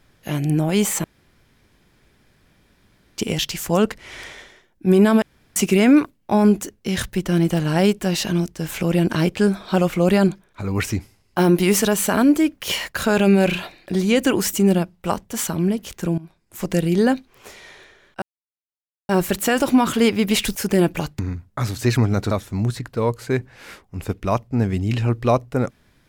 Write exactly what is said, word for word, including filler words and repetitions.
ein neues. Die erste Folge. Mein Name ist Sigrim und ich bin da nicht allein. Da ist auch noch der Florian Eitel. Hallo Florian. Hallo Ursi. Ähm, bei unserer Sendung hören wir Lieder aus deiner Plattensammlung, darum von der Rille. Äh, erzähl doch mal ein bisschen, wie bist du zu diesen Platten? Also zuerst mal natürlich für Musik da gewesen und für Platten, Vinylschallplatten.